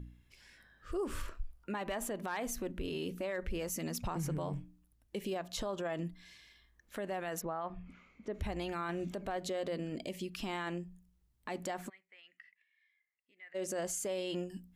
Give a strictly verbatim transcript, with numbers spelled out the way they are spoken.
Whew. My best advice would be therapy as soon as possible. Mm-hmm. If you have children, for them as well, depending on the budget and if you can. I definitely think, you know, there's a saying